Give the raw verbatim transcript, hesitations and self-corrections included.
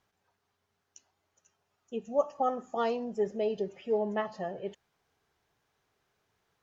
If what one finds is made of pure matter, it